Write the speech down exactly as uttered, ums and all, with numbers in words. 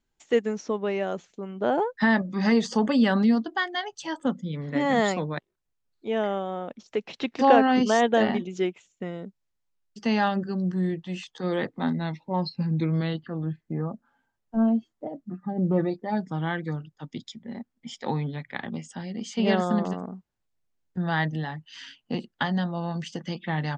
istedin sobayı aslında. Ha, bu- hayır, soba yanıyordu. Ben de hani kağıt atayım dedim He, sobaya. ya işte küçüklük Sonra aklı nereden işte bileceksin? işte yangın büyüdü, işte öğretmenler falan söndürmeye çalışıyor. Ha işte bu- hani bebekler zarar gördü tabii ki de. İşte oyuncaklar vesaire. İşte yarısını bize Ya verdiler. E, annem babam işte tekrar